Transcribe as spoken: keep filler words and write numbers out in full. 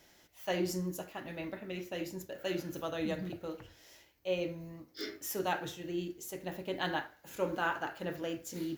thousands, I can't remember how many thousands, but thousands of other young mm-hmm. people. Um, so that was really significant, and that, from that, that kind of led to me